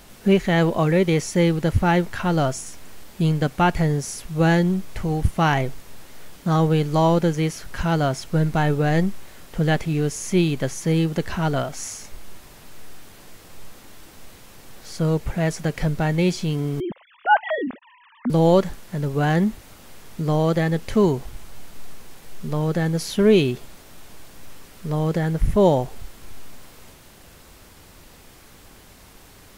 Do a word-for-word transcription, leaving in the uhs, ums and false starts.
We have already saved five colors in the buttons one to five. Now we load these colors one by one to let you see the saved colors. So press the combination load and one, load and two, load and three, load and four.